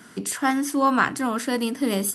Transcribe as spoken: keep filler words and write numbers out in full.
穿梭嘛，这种设定特别